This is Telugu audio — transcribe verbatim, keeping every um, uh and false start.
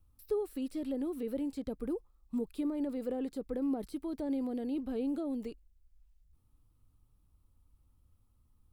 వస్తువు ఫీచర్లను వివరించేటప్పుడు ముఖ్యమైన వివరాలు చెప్పడం మర్చిపోతానేమోనని భయంగా ఉంది.